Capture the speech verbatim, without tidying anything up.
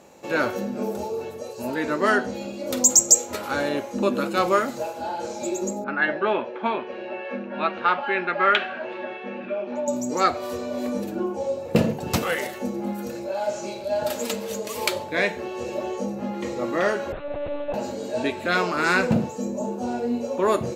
Yeah, only the bird. I put the cover and I blow. Pull. What happened the bird? What? Okay. The bird become a fruit.